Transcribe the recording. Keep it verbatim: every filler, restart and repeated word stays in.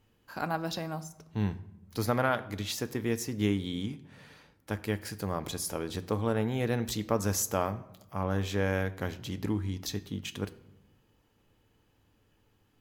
a na veřejnost. Hmm. To znamená, když se ty věci dějí, tak jak si to mám představit? Že tohle není jeden případ ze sta, ale že každý druhý, třetí, čtvrtý